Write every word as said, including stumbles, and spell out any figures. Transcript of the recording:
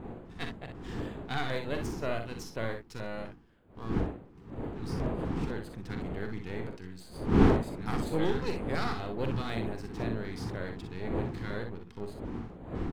All right, let's uh, let's start. Uh, um, I'm sure it's Kentucky Derby Day, but there's racing absolutely, yeah. Uh, Woodbine has a ten race card today, a good card with a post